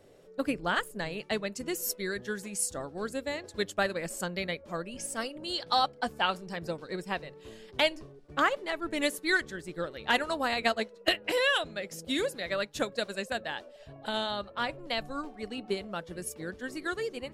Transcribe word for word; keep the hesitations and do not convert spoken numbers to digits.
Okay, last night I went to this Spirit Jersey Star Wars event, which, by the way, a Sunday night party. Sign me up a thousand times over. It was heaven. And I've never been a Spirit Jersey girly. I don't know why I got like, excuse me, I got like choked up as I said that. Um, I've never really been much of a Spirit Jersey girly. They didn't